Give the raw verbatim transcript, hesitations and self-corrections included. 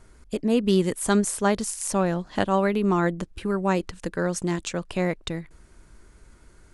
It may be that some slightest soil had already marred the pure white of the girl's natural character.